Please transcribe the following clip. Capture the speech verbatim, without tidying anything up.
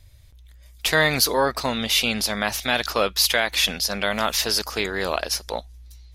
Turing's oracle machines are mathematical abstractions and are not physically realizable.